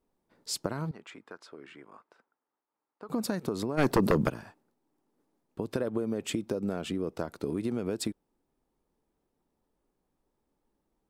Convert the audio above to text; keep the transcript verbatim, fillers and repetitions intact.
správne čítať svoj život. Dokonca aj to zlé, aj to dobré. Potrebujeme čítať náš život takto. Uvidíme veci,